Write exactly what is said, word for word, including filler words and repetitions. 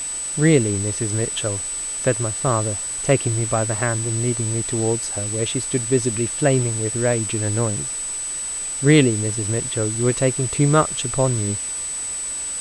"Really, Missus Mitchell," said my father, taking me by the hand and leading me towards her, where she stood visibly flaming with rage and annoyance. "Really, Missus Mitchell, you are taking too much upon you."